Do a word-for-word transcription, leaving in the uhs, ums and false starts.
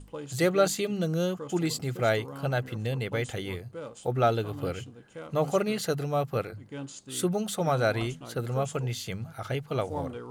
जेब्लासिम नोङो पुलिसनिफ्राय खोनाफिननो नेबाय थायो, अब्ला लोगोफोर, नखरनि सोद्रोमाफोर, सुबुं समाजारि सोद्रोमाफोरनिसिम आखाय फोलावहर।